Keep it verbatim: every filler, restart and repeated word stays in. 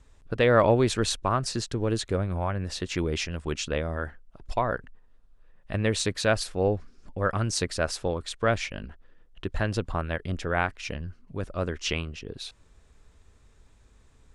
but they are always responses to what is going on in the situation of which they are a part, and their successful or unsuccessful expression depends upon their interaction with other changes.